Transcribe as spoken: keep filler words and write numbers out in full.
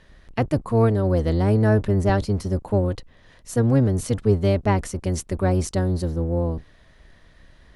At the corner where the lane opens out into the court, some women sit with their backs against the grey stones of the wall.